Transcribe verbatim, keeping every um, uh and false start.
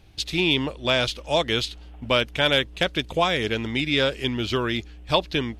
team last August, but kind of kept it quiet, and the media in Missouri helped him